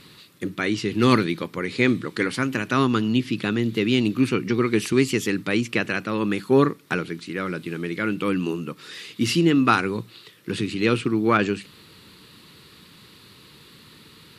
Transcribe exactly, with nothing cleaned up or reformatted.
en países nórdicos, por ejemplo, que los han tratado magníficamente bien. Incluso yo creo que Suecia es el país que ha tratado mejor a los exiliados latinoamericanos en todo el mundo. Y sin embargo, los exiliados uruguayos